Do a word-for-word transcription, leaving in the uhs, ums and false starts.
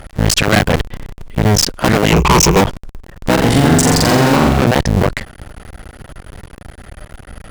Mister Rapid. It is utterly impossible. But it is a well-prevented book.